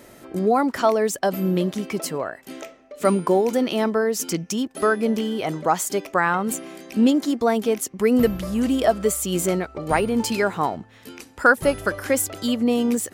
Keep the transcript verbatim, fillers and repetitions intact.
Warm colors of Minky Couture. From golden ambers to deep burgundy and rustic browns, Minky blankets bring the beauty of the season right into your home. Perfect for crisp evenings,